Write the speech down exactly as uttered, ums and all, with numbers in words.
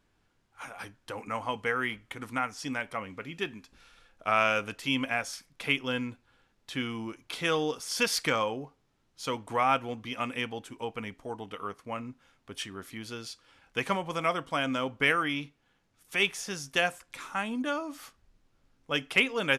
I, I don't know how Barry could have not seen that coming, but he didn't. Uh, the team asks Caitlin to kill Cisco so Grodd will be unable to open a portal to Earth one, but she refuses. They come up with another plan, though. Barry fakes his death, kind of. Like, Caitlin, I